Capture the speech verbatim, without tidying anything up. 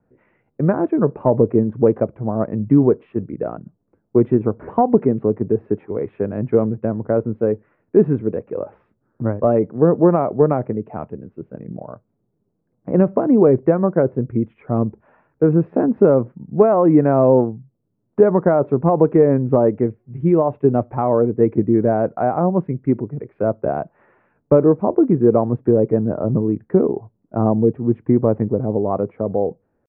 Imagine Republicans wake up tomorrow and do what should be done, which is Republicans look at this situation and join with Democrats and say, this is ridiculous. Right. Like, we're we're not we're not going to countenance this anymore. In a funny way, if Democrats impeach Trump, there's a sense of, well, you know, Democrats, Republicans, like, if he lost enough power that they could do that, I, I almost think people could accept that. But Republicans, it'd almost be like an, an elite coup, um, which which people, I think, would have a lot of trouble